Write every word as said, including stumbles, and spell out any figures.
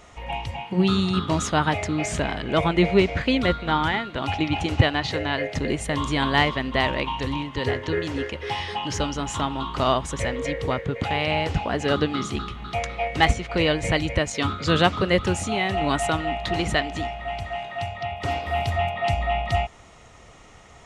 Oui, bonsoir à tous. Le rendez-vous est pris maintenant, hein? Donc Livity International tous les samedis en live and direct de l'île de la Dominique. Nous sommes ensemble encore ce samedi pour à peu près trois heures de musique. Massive Coyol, salutations. Joja connaît aussi, hein? Nous ensemble tous les samedis.